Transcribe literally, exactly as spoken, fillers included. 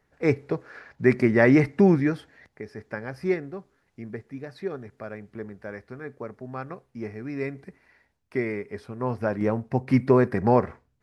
esto de que ya hay estudios que se están haciendo, investigaciones para implementar esto en el cuerpo humano y es evidente que eso nos daría un poquito de temor.